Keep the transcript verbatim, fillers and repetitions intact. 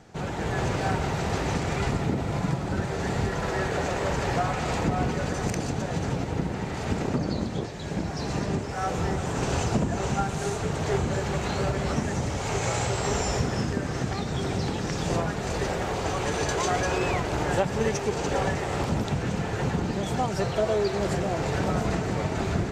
За хвиличку. Я сам за второй не знаю.